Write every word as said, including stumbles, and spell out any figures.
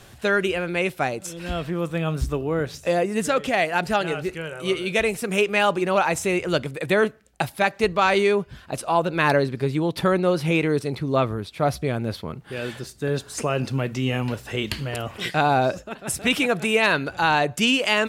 thirty M M A fights. You know, people think I'm just the worst. Uh, it's okay. I'm telling no, you, good. you you're it. getting some hate mail, but you know what? I say, look, if, if they're affected by you, that's all that matters, because you will turn those haters into lovers. Trust me on this one. Yeah, just, just slide into my D M with hate mail. Uh, speaking of D M, uh, D M